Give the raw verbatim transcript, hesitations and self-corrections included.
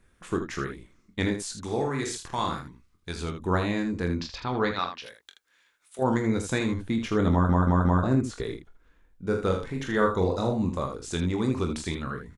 Fruit tree, in its glorious prime, is a grand and towering object, forming the same feature in the mar mar mar mar landscape that the patriarchal elm does in New England scenery.